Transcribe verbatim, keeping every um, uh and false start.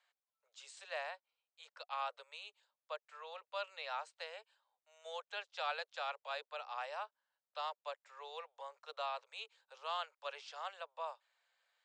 जिसलै इक आदमी पैट्रोल भरने आस्तै मोटर चालत चारपाई पर आया तां पैट्रोल बंक दा आदमी र्‌हान-परेशान लब्भा।